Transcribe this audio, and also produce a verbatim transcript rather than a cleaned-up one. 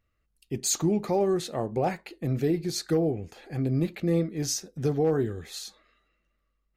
Its school colors are black and Vegas gold, and the nickname is the Warriors.